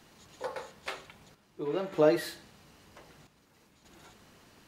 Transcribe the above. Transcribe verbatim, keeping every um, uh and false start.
We will then place